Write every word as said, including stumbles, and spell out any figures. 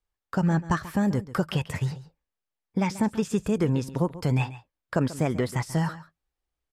comme un parfum de coquetterie. La simplicité de Miss Brooke tenait, comme celle de sa sœur,